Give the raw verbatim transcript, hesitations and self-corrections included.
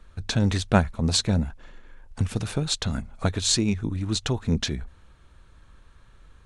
had turned his back on the scanner, and for the first time I could see who he was talking to.